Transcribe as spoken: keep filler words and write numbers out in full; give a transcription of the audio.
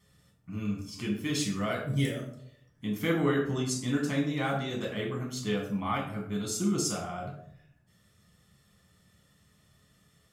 Mm, it's getting fishy, right? Yeah. In February, police entertained the idea that Abraham's death might have been a suicide.